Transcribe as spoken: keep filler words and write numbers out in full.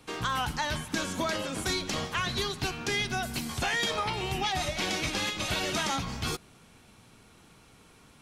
I'll ask this question, see, I used to be the same old way.